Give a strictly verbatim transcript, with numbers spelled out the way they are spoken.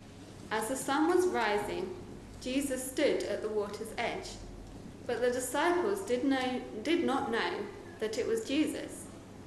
As the sun was rising, Jesus stood at the water's edge, but the disciples did, know, did not know that it was Jesus.